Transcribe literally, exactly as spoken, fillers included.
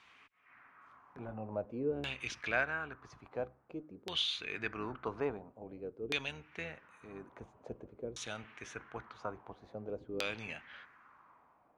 La normativa es clara al especificar qué tipos de productos deben obligatoriamente eh, certificarse antes de ser puestos a disposición de la ciudadanía.